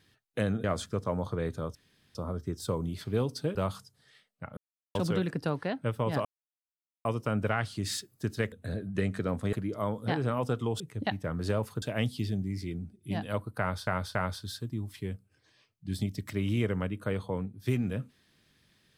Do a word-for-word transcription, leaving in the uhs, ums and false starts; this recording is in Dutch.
En ja, als ik dat allemaal geweten had, dan had ik dit zo niet gewild. Hè. Dacht, nou, zo bedoel er, ik het ook, hè? Er valt ja. altijd aan draadjes te trekken. Denken dan van, ja, die al, ja. hè, zijn altijd los. Ik heb ja. niet aan mezelf gezegd. Eindjes in die zin. In ja. elke casus, casus, die hoef je dus niet te creëren, maar die kan je gewoon vinden.